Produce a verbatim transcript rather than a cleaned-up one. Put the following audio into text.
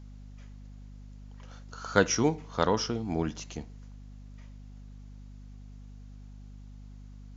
хочу хорошие мультики